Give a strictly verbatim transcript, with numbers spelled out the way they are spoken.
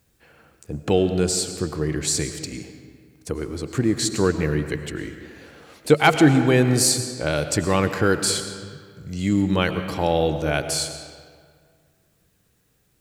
and boldness for greater safety. So it was a pretty extraordinary victory. So after he wins uh, Tigranakert, you might recall that